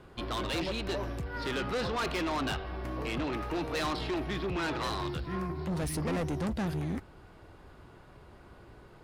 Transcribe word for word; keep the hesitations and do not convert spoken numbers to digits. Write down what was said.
Étant rigide, c'est le besoin qu'elle en a, et non une compréhension plus ou moins grande. On va se balader dans Paris.